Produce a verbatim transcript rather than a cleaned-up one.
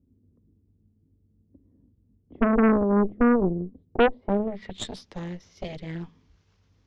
сто семьдесят шестая серия.